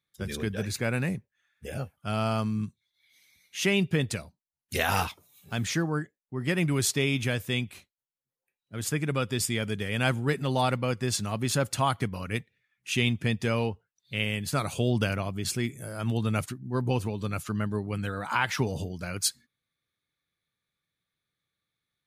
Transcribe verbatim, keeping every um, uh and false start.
That's good that it's got a name. Yeah. Um, Shane Pinto. Yeah. I'm sure we're we're getting to a stage, I think. I was thinking about this the other day, and I've written a lot about this, and obviously I've talked about it. Shane Pinto, and it's not a holdout, obviously. I'm old enough to, we're both old enough to remember when there are actual holdouts.